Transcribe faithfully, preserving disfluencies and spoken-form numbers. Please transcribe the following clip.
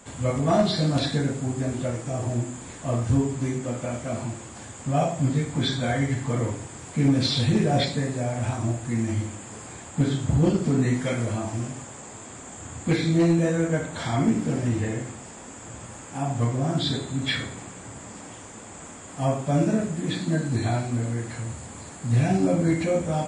भगवान से नमस्कार पूजन करता हूँ और धूप दीप बताता हूँ, तो आप मुझे कुछ गाइड करो कि मैं सही रास्ते जा रहा हूँ कि नहीं, कुछ भूल तो नहीं कर रहा हूँ, कुछ मेरे का खामी तो नहीं है। आप भगवान से पूछो और पंद्रह बीस मिनट ध्यान में बैठो। ध्यान में बैठो तो आप